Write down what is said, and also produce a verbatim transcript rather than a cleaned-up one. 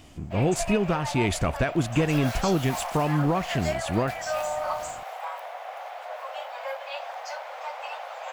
The whole Steele dossier stuff, that was getting intelligence from Russians. Ru